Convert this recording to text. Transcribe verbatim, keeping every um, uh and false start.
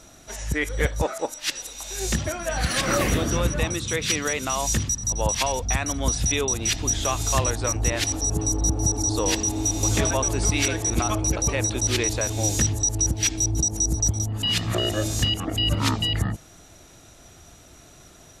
We'll do a demonstration right now about how animals feel when you put shock collars on them. So what you're about to see, do not attempt to do this at home.